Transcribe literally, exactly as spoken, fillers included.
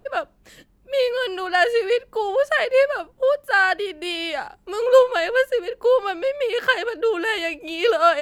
ที่แบบมีเงินดูแลชีวิตกูผู้ชายที่แบบพูดจาดีๆอ่ะมึงรู้ไหมว่าชีวิตกูมันไม่มีใครมาดูแลอย่างนี้เลย